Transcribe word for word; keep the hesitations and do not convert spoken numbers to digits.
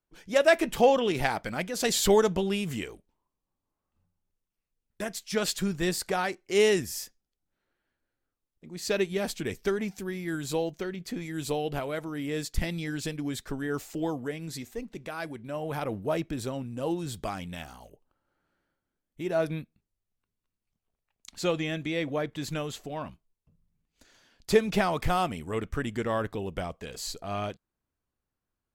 Yeah, that could totally happen. I guess I sort of believe you. That's just who this guy is. I think we said it yesterday. thirty-three years old, thirty-two years old, however he is, ten years into his career, four rings. You think the guy would know how to wipe his own nose by now? He doesn't. So the N B A wiped his nose for him. Tim Kawakami wrote a pretty good article about this. Uh,